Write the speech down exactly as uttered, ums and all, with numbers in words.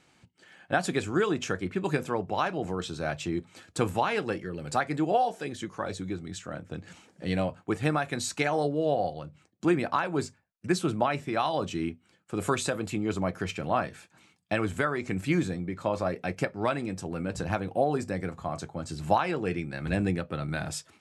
And that's what gets really tricky. People can throw Bible verses at you to violate your limits. I can do all things through Christ who gives me strength. And, and you know, with him I can scale a wall. And believe me, I was, this was my theology for the first seventeen years of my Christian life. And it was very confusing because I, I kept running into limits and having all these negative consequences, violating them and ending up in a mess.